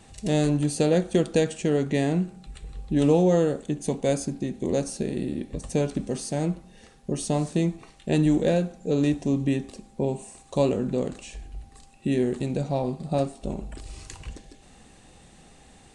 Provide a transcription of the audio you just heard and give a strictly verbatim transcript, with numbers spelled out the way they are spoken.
and you select your texture again. You lower its opacity to, let's say, thirty percent or something, and you add a little bit of color dodge here in the half, half tone.